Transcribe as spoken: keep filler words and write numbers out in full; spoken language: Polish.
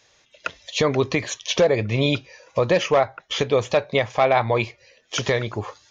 W ciągu tych czterech dni odeszła przedostatnia fala moich czytelników.